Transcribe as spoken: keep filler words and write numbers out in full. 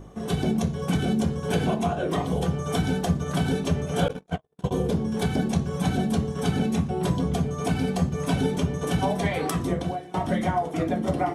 Ok, llegó el más pegado, viene el programa.